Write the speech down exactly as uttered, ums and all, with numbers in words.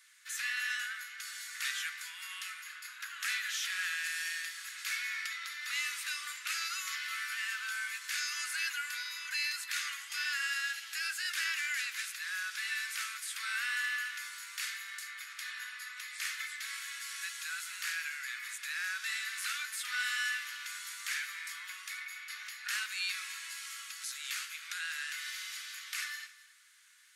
I'll be yours, you'll be mine.